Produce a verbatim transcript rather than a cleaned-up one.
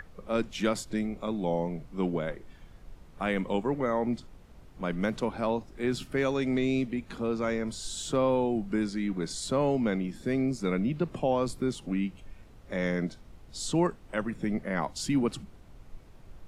adjusting along the way. I am overwhelmed. My mental health is failing me because I am so busy with so many things that I need to pause this week and sort everything out. See what's